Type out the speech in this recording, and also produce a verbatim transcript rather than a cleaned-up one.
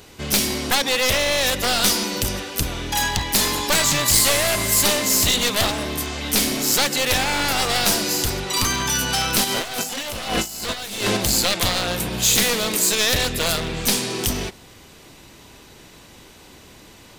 по беретам, даже в сердце синева затерялась, разлилась своим заманчивым цветом.